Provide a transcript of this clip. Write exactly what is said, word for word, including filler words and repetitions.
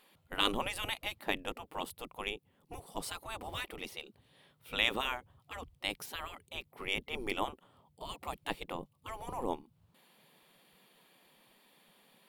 ৰান্ধনীজনে এই খাদ্যটো প্ৰস্তুত কৰি মোক সঁচাকৈয়ে ভবাই তুলিছিল। ফ্লেভাৰ আৰু টেক্সাৰৰ এই ক্ৰিয়েটিভ মিলন অপ্ৰত্যাশিত আৰু মনোৰম।